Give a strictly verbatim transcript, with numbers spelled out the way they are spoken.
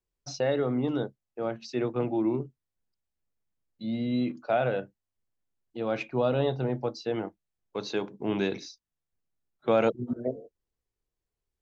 sério a mina, eu acho que seria o canguru. E, cara, eu acho que o aranha também pode ser, meu. Pode ser um deles. Porque o aranha,